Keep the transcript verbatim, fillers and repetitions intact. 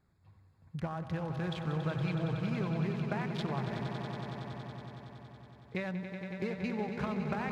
God tells Israel that he will heal his backsliding. And if he will come back